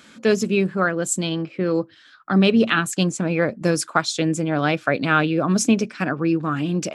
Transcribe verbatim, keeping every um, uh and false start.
Those of you who are listening who are maybe asking some of your those questions in your life right now, you almost need to kind of rewind